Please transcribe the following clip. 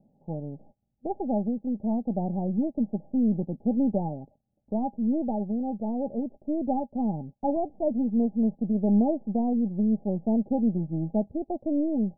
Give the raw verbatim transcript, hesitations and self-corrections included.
Quarters. This is our weekly talk about how you can succeed with the kidney diet. Brought to you by renal diet H Q dot com, a website whose mission is to be the most valued resource on kidney disease that people can use